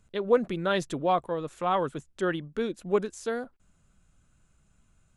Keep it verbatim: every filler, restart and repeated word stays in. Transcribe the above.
It wouldn't be nice to walk over the flowers with dirty boots, would it, sir?